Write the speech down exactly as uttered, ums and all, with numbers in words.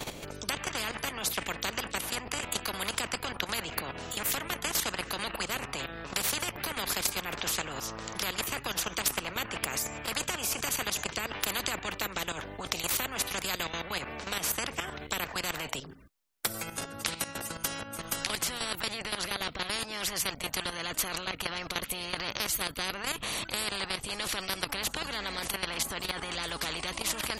Date de alta en nuestro portal del paciente y comunícate con tu médico. Infórmate sobre cómo cuidarte. Decide cómo gestionar tu salud. Realiza consultas telemáticas. Evita visitas al hospital que no te aportan valor. Utiliza nuestro diálogo web Más Cerca para cuidar de ti. Ocho apellidos galapagueños es el título de la charla que va a impartir esta tarde el vecino Fernando Crespo, gran amante de la historia de la localidad y sus gentes.